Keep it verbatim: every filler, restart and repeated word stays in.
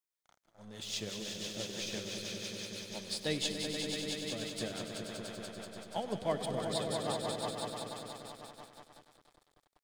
on this show and other shows on the station. But uh, all the parts are